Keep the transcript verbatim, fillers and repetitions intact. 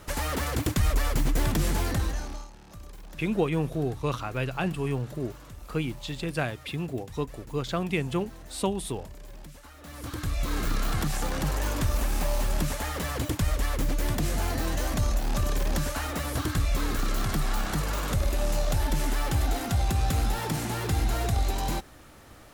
苹果用户和海外的安卓用户可以直接在苹果和谷歌商店中搜索。